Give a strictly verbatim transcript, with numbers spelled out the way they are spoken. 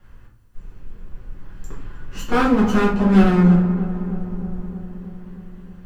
Что означает умеренно?